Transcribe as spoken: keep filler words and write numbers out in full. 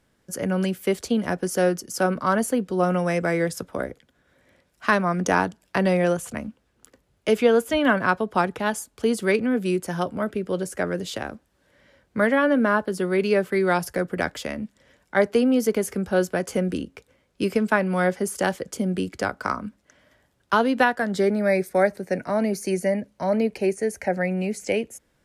and only fifteen episodes, so I'm honestly blown away by your support. Hi, Mom and Dad. I know you're listening. If you're listening on Apple Podcasts, please rate and review to help more people discover the show. Murder on the Map is a Radio Free Roscoe production. Our theme music is composed by Tim Beek. You can find more of his stuff at tim beek dot com. I'll be back on January fourth with an all-new season, all new cases covering new states,